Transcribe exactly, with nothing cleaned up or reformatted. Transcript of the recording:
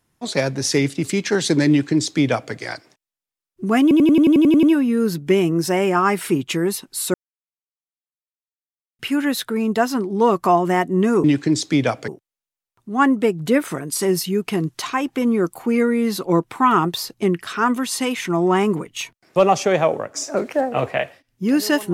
add the safety features, and then you can speed up again. When you use Bing's A I features, the computer screen doesn't look all that new. You can speed up. One big difference is you can type in your queries or prompts in conversational language. Well, I'll show you how it works. Okay. Okay. Yusuf